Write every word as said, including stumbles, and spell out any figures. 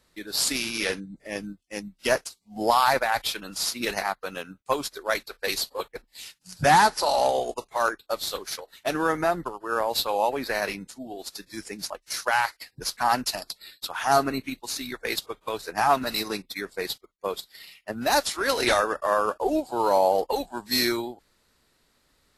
you to see and, and, and get live action and see it happen and post it right to Facebook. And that's all the part of social. And remember, we're also always adding tools to do things like track this content. So how many people see your Facebook post and how many link to your Facebook post. And that's really our, our overall overview